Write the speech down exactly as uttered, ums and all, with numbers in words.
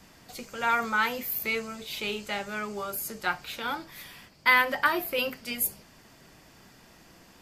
In particular, my favorite shade ever was Seduction, and I think this